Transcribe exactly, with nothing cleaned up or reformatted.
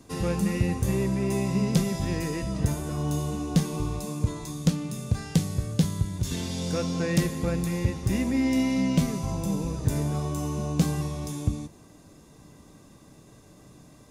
पनि तिमी भेटिनौ कतै पनि तिमी